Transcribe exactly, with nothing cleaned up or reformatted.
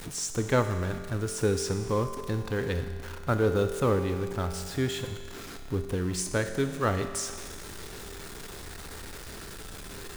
The government and the citizen both enter in under the authority of the Constitution, with their respective rights